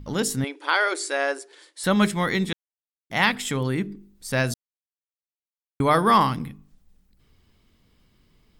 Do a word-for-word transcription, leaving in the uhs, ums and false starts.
listening, Pyro says, so much more interesting. Actually, says, you are wrong.